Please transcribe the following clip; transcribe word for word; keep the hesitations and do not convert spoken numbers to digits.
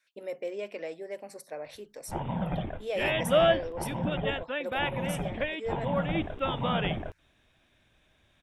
y me pedía que le ayude con sus trabajitos. Y ahí empezaron a negociar un poco, pero como me decían, ayúdame.